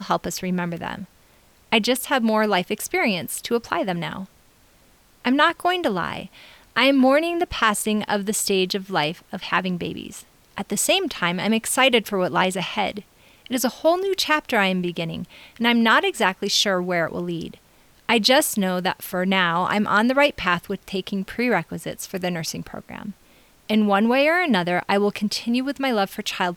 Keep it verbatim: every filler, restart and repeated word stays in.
help us remember them. I just have more life experience to apply them now. I'm not going to lie. I am mourning the passing of the stage of life of having babies. At the same time, I'm excited for what lies ahead. It is a whole new chapter I am beginning, and I'm not exactly sure where it will lead. I just know that for now, I'm on the right path with taking prerequisites for the nursing program. In one way or another, I will continue with my love for child